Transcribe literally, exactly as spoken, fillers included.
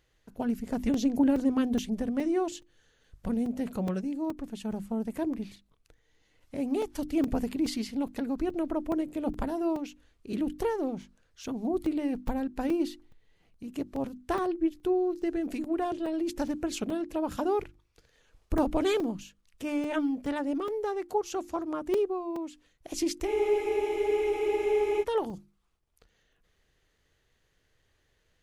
La cualificación singular de mandos intermedios, ponente, como lo digo, el profesor Oxford de Cambridge. En estos tiempos de crisis en los que el gobierno propone que los parados ilustrados son útiles para el país y que por tal virtud deben figurar en la lista de personal trabajador, proponemos que ante la demanda de cursos formativos existente